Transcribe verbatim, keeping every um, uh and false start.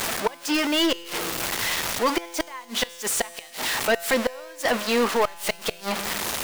What do you need? We'll get to that in just a second. But for those of you who are thinking,